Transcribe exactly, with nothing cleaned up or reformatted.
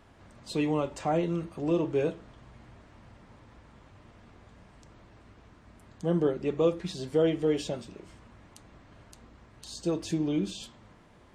So you want to tighten a little bit. Remember, the above piece is very, very sensitive. Still too loose.